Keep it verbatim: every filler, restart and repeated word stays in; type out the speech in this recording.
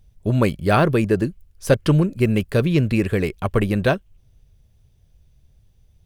உம்மை யார் வைதது சற்றுமுன் என்னைக் கவி என்றீர்களே அப்படியென்றால்.